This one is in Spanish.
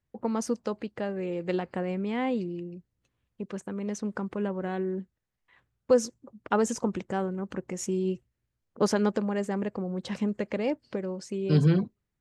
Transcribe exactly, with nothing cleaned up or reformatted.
un poco más utópica de, de la academia y, y pues también es un campo laboral, pues a veces complicado, ¿no? Porque sí, o sea, no te mueres de hambre como mucha gente cree, pero sí es Ujú.